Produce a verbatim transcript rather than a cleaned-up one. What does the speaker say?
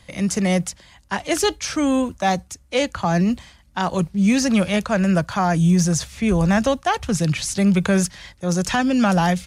internet. Uh, is it true that aircon uh, or using your aircon in the car uses fuel? And I thought that was interesting because there was a time in my life